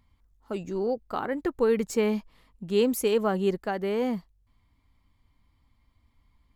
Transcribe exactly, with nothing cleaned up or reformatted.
ஐயோ கரண்ட் போயிடுச்சே game save ஆகி இருக்காதே.